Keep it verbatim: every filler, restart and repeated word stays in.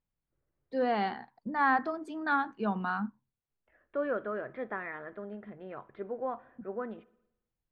对，那东京呢？有吗？都有都有，这当然了，东京肯定有。只不过如果你